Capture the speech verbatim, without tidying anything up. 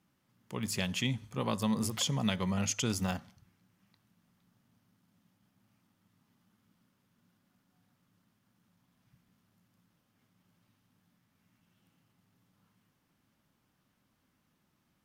Policjanci prowadzą zatrzymanego mężczyznę.